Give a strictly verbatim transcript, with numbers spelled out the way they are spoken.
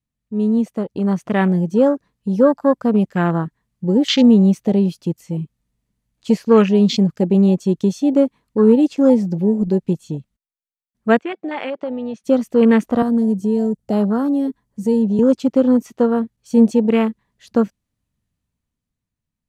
Министр иностранных дел Йоко Камикава, бывший министр юстиции. Число женщин в кабинете Кисиды увеличилось с двух до пяти. В ответ на это Министерство иностранных дел Тайваня заявило четырнадцатого сентября, что в